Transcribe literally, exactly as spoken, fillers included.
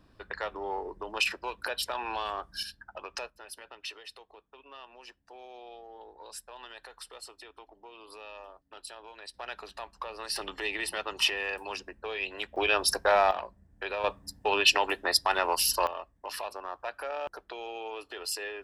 така до, до мъжки плод, така че там а, адаптацията не смятам, че беше толкова трудна. Може по-странно ми е как успя да се отива толкова бързо за национална отбор на Испания, като там показва наистина добри игри. Смятам, че може би той и Нико Уилямс така придават по-различен облик на Испания в, в фаза на атака, като разбира се